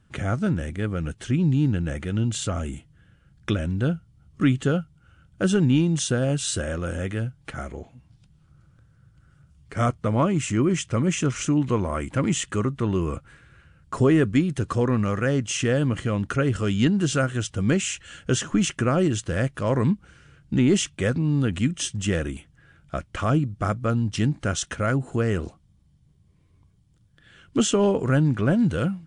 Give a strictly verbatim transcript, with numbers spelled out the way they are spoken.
Cadd y negev yn y tri nin y negen yn sai. Glenda, Rita, as a nin sa sela ege Carol. Cat the mai shiwish, tamish er sul de lai, tamish skurd de lua. Koya beat a coron a red shame a chion kreich o yindesachas tamish, as chwish grai as de ek orm, ni ish gedden a guts jerry, a tai baban jint as crow whale. Ma saw Ren Glenda,